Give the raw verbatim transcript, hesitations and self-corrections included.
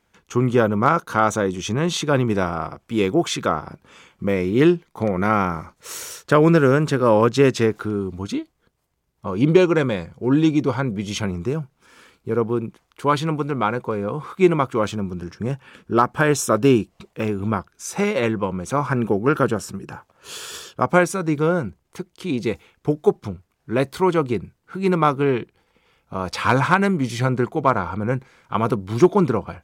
존귀한 음악 가사해 주시는 시간입니다. B의 곡 시간. 매일 코나. 자, 오늘은 제가 어제 제 그 뭐지? 어, 인별그램에 올리기도 한 뮤지션인데요. 여러분 좋아하시는 분들 많을 거예요. 흑인 음악 좋아하시는 분들 중에 라파엘 사딕의 음악 새 앨범에서 한 곡을 가져왔습니다. 라파엘 사딕은 특히 이제 복고풍, 레트로적인 흑인 음악을 어, 잘하는 뮤지션들 꼽아라 하면은 아마도 무조건 들어갈